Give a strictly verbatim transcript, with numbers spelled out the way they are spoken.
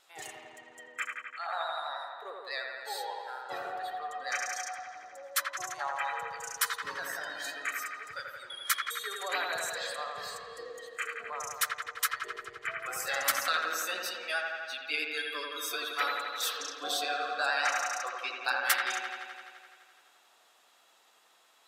Ah, problemas. Porra, muitos problemas. Realmente, explicação disso nunca viu. E eu vou largar essas notas despreocupadas. Você não sabe o sentimento de perder todos os seus manos. Desculpa o cheiro da erva, o que tá na linha.